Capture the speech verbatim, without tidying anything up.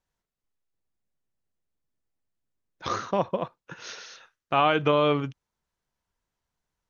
Ah ouais, non,